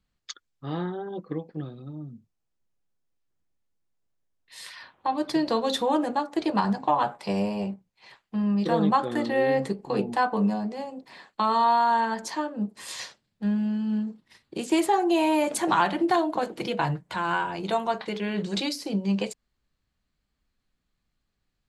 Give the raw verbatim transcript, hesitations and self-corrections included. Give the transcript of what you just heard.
아, 그렇구나. 아무튼 너무 좋은 음악들이 많은 것 같아. 음, 이런 그러니까, 음악들을 이, 듣고 어, 있다 보면은, 아, 참, 음, 이 세상에 참 아름다운 것들이 많다. 이런 것들을 누릴 수 있는 게